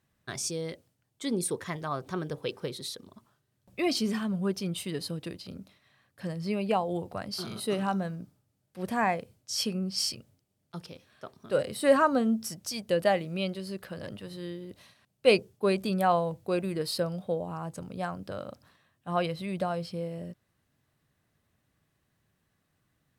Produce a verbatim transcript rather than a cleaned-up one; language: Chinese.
哪些？就是你所看到的他们的回馈是什么？因为其实他们会进去的时候就已经可能是因为药物的关系、嗯、所以他们不太清醒。 OK 懂。对，所以他们只记得在里面就是可能就是被规定要规律的生活啊怎么样的，然后也是遇到一些